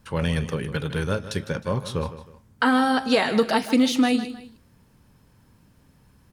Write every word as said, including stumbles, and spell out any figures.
twenty and thought you better do that? Tick that box, or? Uh, yeah, look, I finished my